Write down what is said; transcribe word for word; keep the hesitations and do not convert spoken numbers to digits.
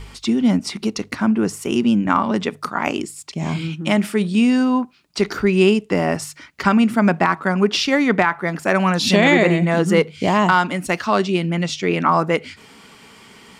students who get to come to a saving knowledge of Christ. Yeah. Mm-hmm. And for you to create this coming from a background, which share your background, because I don't want to assume sure. everybody knows it, yeah. um, in psychology and ministry and all of it.